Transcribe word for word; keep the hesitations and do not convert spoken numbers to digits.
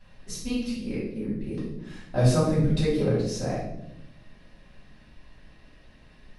Speak to you, he repeated. I have something particular to say.